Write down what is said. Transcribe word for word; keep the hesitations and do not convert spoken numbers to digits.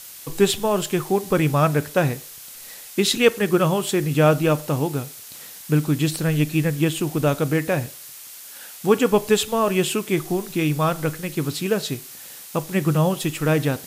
بپتسمہ اور اس کے خون پر ایمان رکھتا ہے، اس لیے اپنے گناہوں سے نجات یافتہ ہوگا، بالکل جس طرح یقیناً یسوع خدا کا بیٹا ہے۔ وہ جو بپتسمہ اور یسوع کے خون کے ایمان رکھنے کے وسیلہ سے اپنے گناہوں سے چھڑائے جاتے